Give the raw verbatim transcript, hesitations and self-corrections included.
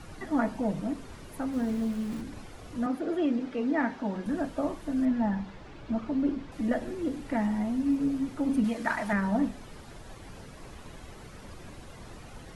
hát hoài cổ ấy, xong rồi nó giữ gìn những cái nhà cổ rất là tốt, cho nên là nó không bị lẫn những cái công trình hiện đại vào ấy.